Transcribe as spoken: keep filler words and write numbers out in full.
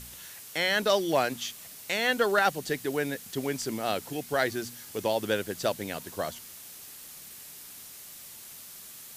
and a lunch and a raffle ticket to win to win some uh, cool prizes with all the benefits helping out the cross